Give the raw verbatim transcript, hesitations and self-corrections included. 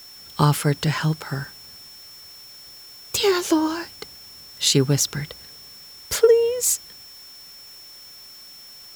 offered to help her. "Dear Lord," she whispered, "please."